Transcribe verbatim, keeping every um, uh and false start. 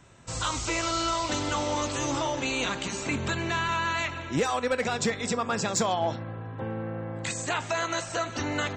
要你们的感觉，一起慢慢享受。